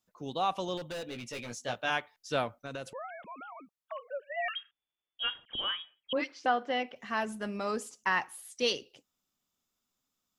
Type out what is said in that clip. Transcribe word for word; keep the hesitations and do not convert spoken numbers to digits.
cooled off a little bit, maybe taking a step back. So that's which Celtic has the most at stake?